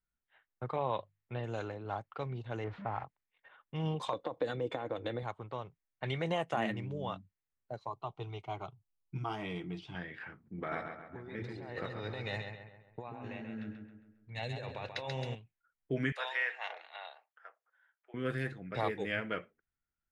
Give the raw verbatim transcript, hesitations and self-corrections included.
แล้วก็ในหลายๆรัฐก็มีทะเลสาบอืมขอตอบเป็นอเมริกาก่อนได้ไหมครับคุณต้นอันนี้ไม่แน่ใจอือันนี้มั่วมแต่ขอตอบเป็นอเมริกาก่อนไม่ไม่ใช่ครับบาอุ้ยไม่ไม่ใช่ถูกครับเออได้ไงว่าแล้วงั้นเดี๋ยวบาสต้องภูมิประต้องเทศของถามอ่าครับภูมิประเทศของประเทศครับผมเนี้ยแบบ